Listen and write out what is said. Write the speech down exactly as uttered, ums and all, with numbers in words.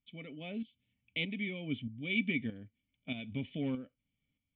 what it was. N W O was way bigger uh, before